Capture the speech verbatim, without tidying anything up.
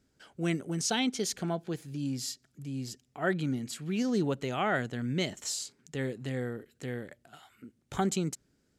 When when scientists come up with these these arguments, really what they are, they're myths. They're they're they're um, punting